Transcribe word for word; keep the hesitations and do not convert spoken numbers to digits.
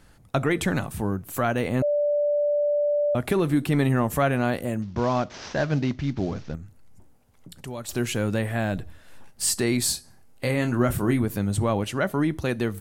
a great turnout for Friday. And uh, Kill a View came in here on Friday night and brought seventy people with them to watch their show. They had Stace and referee with them as well, which referee played their